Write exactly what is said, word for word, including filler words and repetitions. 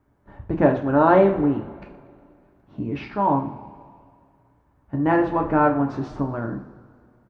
Because when I am weak, He is strong. And that is what God wants us to learn.